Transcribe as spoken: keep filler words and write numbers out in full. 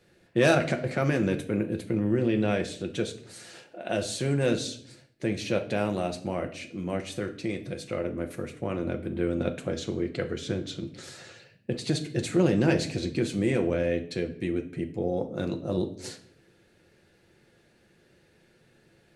Yeah, come in. It's been it's been really nice. That just as soon as things shut down last March, March thirteenth, I started my first one, and I've been doing that twice a week ever since. And it's just it's really nice because it gives me a way to be with people and. Uh,